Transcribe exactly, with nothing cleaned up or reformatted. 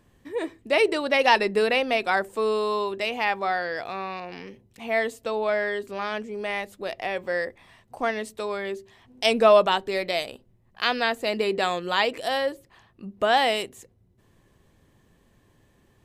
They do what they got to do. They make our food. They have our um, hair stores, laundromats, whatever, corner stores, and go about their day. I'm not saying they don't like us, but